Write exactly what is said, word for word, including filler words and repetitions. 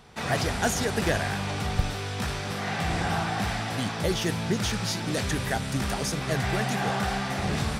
Raja Asia Tenggara di Asian Mitsubishi Electric Cup dua ribu dua puluh empat.